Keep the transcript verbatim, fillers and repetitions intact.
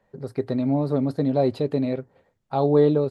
los que tenemos o hemos tenido la dicha de tener abuelos